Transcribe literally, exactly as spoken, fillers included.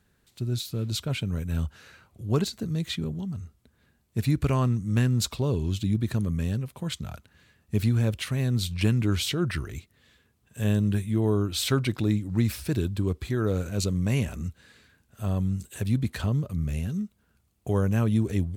to this uh, discussion right now. What is it that makes you a woman? If you put on men's clothes, do you become a man? Of course not. If you have transgender surgery and you're surgically refitted to appear a, as a man, um, have you become a man? Or are now you a